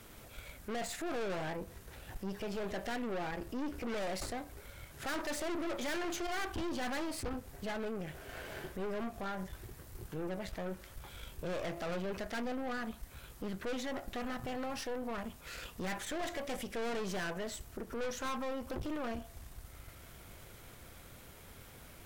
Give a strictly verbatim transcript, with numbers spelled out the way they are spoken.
Mas se for um ar, e que a gente atalha o ar e começa, falta sempre, já não chegou aqui, já vai assim, já minga. Minga um quadro, minga bastante. É, então a gente atalha no ar e depois torna a perna ao chão no ar. E há pessoas que até ficam orejadas porque não sabem e continuam.